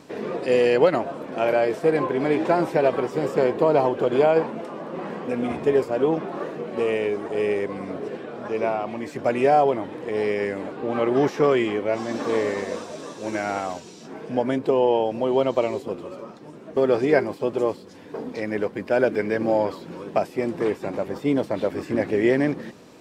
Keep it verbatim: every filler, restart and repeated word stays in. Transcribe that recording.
Eh, bueno, agradecer en primera instancia la presencia de todas las autoridades del Ministerio de Salud, de, de, de la Municipalidad. Bueno, eh, un orgullo y realmente una, un momento muy bueno para nosotros. Todos los días nosotros en el hospital atendemos pacientes santafesinos, santafesinas que vienen.